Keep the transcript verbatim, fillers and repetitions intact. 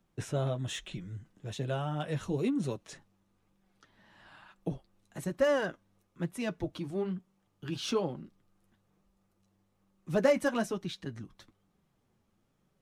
עשה משקים, והשאלה איך רואים זאת? או, אז אתה מציע פה כיוון ראשון, ודאי צריך לעשות השתדלות.